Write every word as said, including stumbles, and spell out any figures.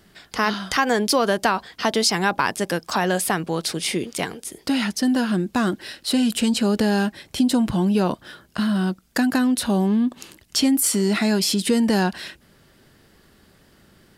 他他能做得到，他就想要把这个快乐散播出去，这样子。对啊，真的很棒。所以全球的听众朋友，呃，刚刚从千慈还有席娟的